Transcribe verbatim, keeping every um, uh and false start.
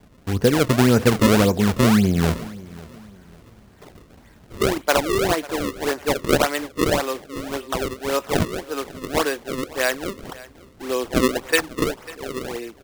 Me gustaría los que pudieron hacer por la vacunación en niños. Para mí hay que diferenciar claramente a los niños mayores de doce años de los menores de doce años, los adolescentes, eh,